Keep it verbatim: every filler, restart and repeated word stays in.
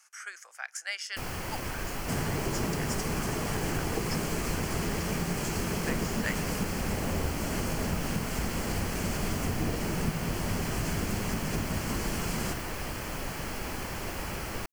proof of vaccination or proof of testing. Next stage.